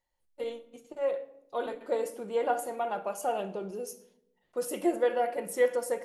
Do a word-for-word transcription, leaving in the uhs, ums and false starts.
Sí, hice o lo que estudié la semana pasada, entonces, pues sí que es verdad que en ciertos